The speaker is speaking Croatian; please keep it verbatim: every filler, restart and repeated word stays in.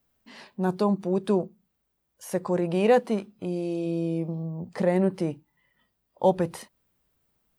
na tom putu se korigirati i krenuti opet